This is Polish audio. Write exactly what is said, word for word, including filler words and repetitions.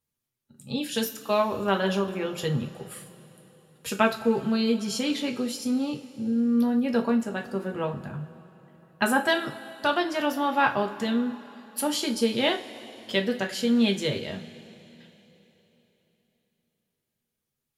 I wszystko zależy od wielu czynników. W przypadku mojej dzisiejszej gościni, no nie do końca tak to wygląda. A zatem to będzie rozmowa o tym, co się dzieje, kiedy tak się nie dzieje.